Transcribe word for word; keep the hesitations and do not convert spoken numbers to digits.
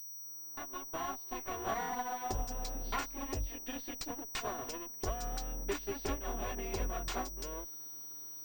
I'm about to take a loss. I can introduce you to the club. Bitches ain't no honey in my cup.